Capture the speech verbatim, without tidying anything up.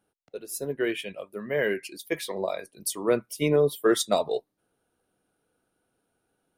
The disintegration of their marriage is fictionalized in Sorrentino's first novel.